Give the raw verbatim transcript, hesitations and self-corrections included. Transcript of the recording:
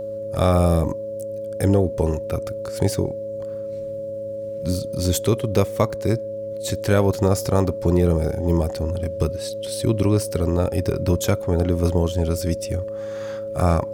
а, е много по-нататък. В смисъл, защото да, факт е, че трябва от една страна да планираме внимателно, нали, бъдещето си, от друга страна и да, да очакваме, нали, възможни развития. А,